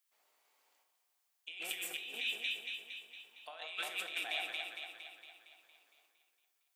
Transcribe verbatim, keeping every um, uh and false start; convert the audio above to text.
एक फिफ्टी और एक फिफ्टी फाइव।